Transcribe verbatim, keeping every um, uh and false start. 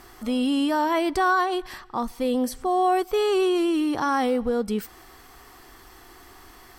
Thee I die, all things for thee I will defy.